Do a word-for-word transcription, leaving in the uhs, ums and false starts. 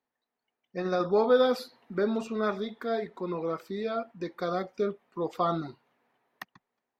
En las bóvedas vemos una rica iconografía de carácter profano.